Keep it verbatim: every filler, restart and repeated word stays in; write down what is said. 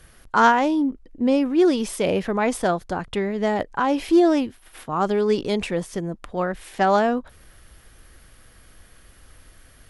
I may really say for myself, Doctor, that I feel a fatherly interest in the poor fellow.